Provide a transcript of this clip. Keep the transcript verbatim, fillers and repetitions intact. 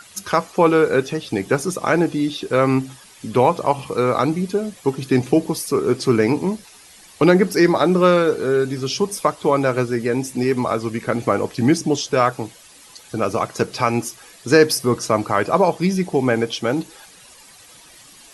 kraftvolle äh, Technik. Das ist eine, die ich ähm, dort auch äh, anbiete, wirklich den Fokus zu, äh, zu lenken. Und dann gibt's eben andere, äh, diese Schutzfaktoren der Resilienz neben, also wie kann ich meinen Optimismus stärken, sind also Akzeptanz, Selbstwirksamkeit, aber auch Risikomanagement.